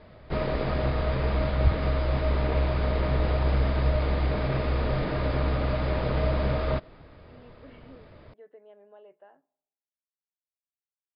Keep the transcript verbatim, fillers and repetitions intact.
Y pues yo tenía mi maleta